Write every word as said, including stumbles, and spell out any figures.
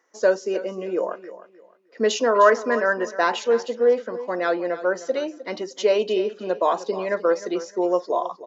Associate in New York. Commissioner Roisman earned his bachelor's degree from Cornell University and his J D from the Boston University School of Law.